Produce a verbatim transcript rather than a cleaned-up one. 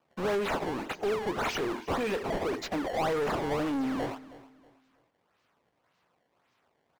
Roseheart, orchid fruit, tulip fruit and iris green.